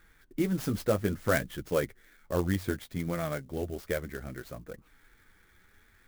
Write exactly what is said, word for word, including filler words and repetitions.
Even some stuff in French. It's like our research team went on a global scavenger hunt or something.